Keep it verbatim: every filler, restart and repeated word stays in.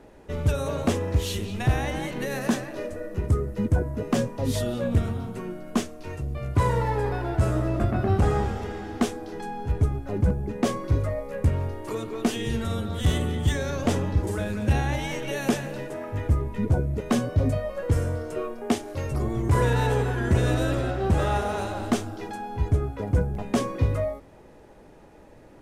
都亲爱的是你。